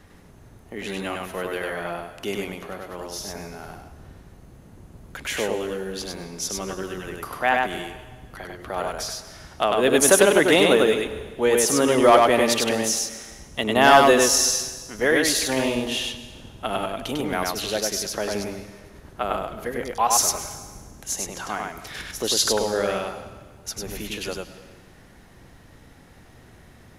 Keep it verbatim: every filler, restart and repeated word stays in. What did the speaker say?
They're usually known for their uh, gaming peripherals and uh, controllers and some other really, really crappy, crappy products. Uh, but they've been stepping up their game lately with some of the new Rock Band instruments, and now this very strange uh, gaming mouse, which is actually surprisingly uh, very awesome at the same time. So let's just go over uh, some of the features of